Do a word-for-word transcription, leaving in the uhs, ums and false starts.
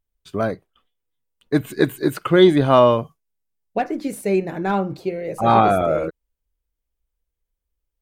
It's like it's it's it's crazy how. What did you say now? Now I'm curious. Uh,